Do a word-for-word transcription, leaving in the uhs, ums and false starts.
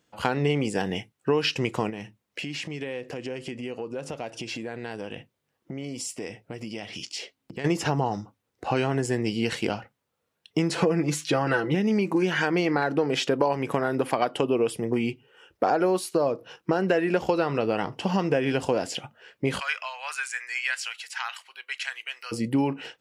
خند نمیزنه، رشد میکنه، پیش میره تا جایی که دیگه قدرت قد کشیدن نداره، میسته و دیگر هیچ. یعنی تمام، پایان زندگی خیار. اینطور نیست جانم. یعنی میگویی همه مردم اشتباه میکنند و فقط تو درست میگویی؟ بله استاد، من دلیل خودم را دارم، تو هم دلیل خودت را. میخوای آغاز زندگیت را که تلخ بوده بکنی بندازی دور